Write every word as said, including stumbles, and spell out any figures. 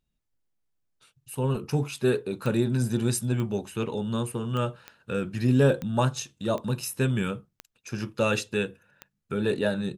Sonra çok işte e, kariyerinin zirvesinde bir boksör. Ondan sonra e, biriyle maç yapmak istemiyor. Çocuk daha işte böyle yani